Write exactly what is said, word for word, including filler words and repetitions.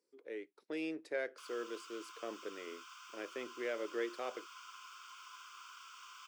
a clean tech services company. And I think we have a great topic.